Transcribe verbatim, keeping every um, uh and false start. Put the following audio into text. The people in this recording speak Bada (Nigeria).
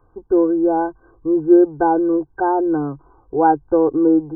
historia nze banu kana wato medi